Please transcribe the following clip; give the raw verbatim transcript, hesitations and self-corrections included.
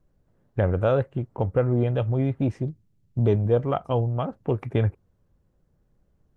La verdad es que comprar vivienda es muy difícil, venderla aún más porque tienes